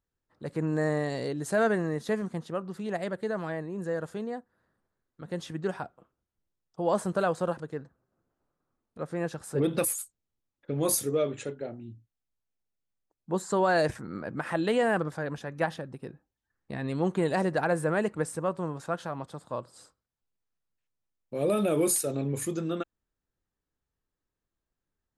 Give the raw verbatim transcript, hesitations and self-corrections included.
لكن آه، لسبب ان تشافي ما كانش برضه فيه لعيبه كده معينين زي رافينيا، ما كانش بيديله حقه. هو اصلا طلع وصرح بكده، رافينيا طب شخصيا. انت في في مصر بقى بتشجع مين؟ بص هو في- محليا انا ما بف- ما بشجعش قد كده. يعني ممكن الاهلي ده على الزمالك، بس برضه ما بتفرجش على الماتشات خالص. ولا انا بص، انا المفروض ان انا